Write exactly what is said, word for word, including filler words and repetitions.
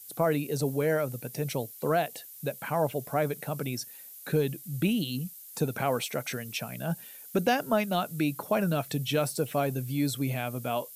This party is aware of the potential threat that powerful private companies could be to the power structure in China, but that might not be quite enough to justify the views we have about